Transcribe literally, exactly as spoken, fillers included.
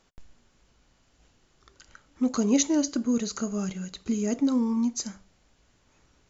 ну конечно я с тобой разговаривать плиять на умница